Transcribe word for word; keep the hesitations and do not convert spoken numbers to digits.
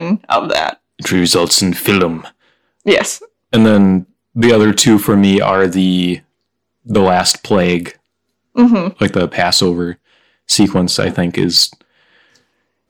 of that. It results in film. Yes. And then the other two for me are the the last plague, mm-hmm. like the Passover sequence. I think is